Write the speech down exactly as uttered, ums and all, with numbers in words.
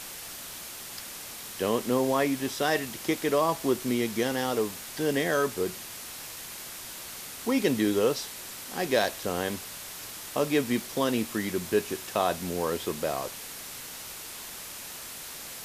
Don't know why you decided to kick it off with me again out of thin air, but we can do this. I got time. I'll give you plenty for you to bitch at Todd Morris about.